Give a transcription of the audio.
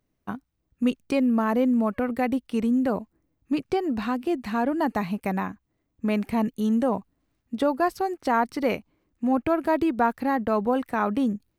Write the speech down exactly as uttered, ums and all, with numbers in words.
ᱢᱤᱫᱴᱟᱝ ᱢᱟᱨᱮᱱ ᱢᱚᱴᱚᱨ ᱜᱟᱹᱰᱤ ᱠᱤᱨᱤᱧ ᱫᱚ ᱢᱤᱫᱴᱟᱝ ᱵᱷᱟᱜᱮ ᱫᱷᱟᱨᱚᱱᱟ ᱛᱟᱦᱮᱸ ᱠᱟᱱᱟ, ᱢᱮᱱᱠᱷᱟᱱ ᱤᱧ ᱫᱚ ᱡᱚᱜᱟᱥᱟᱱ ᱪᱟᱨᱡᱽ ᱨᱮ ᱢᱚᱴᱚᱨ ᱜᱟᱹᱰᱤ ᱵᱟᱠᱷᱨᱟ ᱰᱚᱵᱚᱞ ᱠᱟᱹᱣᱰᱤᱧ